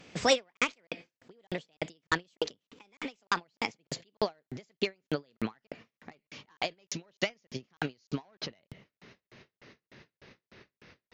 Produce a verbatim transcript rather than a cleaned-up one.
deflated were accurate, we would understand that the economy is shrinking. And that makes a lot more sense because people are disappearing from the labor market, right? Uh, it makes more sense that the economy is smaller today.